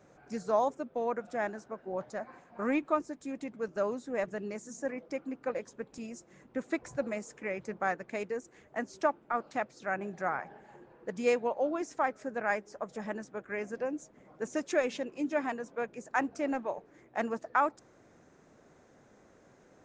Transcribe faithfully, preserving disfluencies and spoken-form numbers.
dissolve the board of Johannesburg Water, reconstitute it with those who have the necessary technical expertise to fix the mess created by the cadres, and stop our taps running dry. The D A will always fight for the rights of Johannesburg residents. The situation in Johannesburg is untenable, and without